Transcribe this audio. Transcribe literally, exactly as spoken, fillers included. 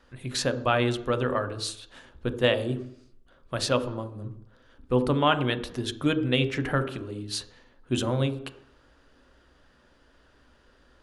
except by his brother artists, but they, myself among them, built a monument to this good-natured Hercules, whose only